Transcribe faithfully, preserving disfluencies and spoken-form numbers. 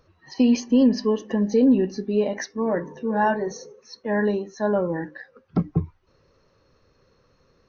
These themes would continue to be explored throughout his early solo work.